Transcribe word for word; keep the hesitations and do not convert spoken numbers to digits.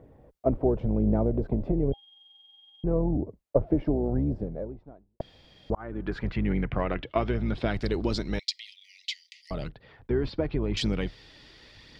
Unfortunately, now they're discontinuing. No official reason, at least not why they're discontinuing the product, other than the fact that it wasn't meant to be a long-term product. There is speculation that I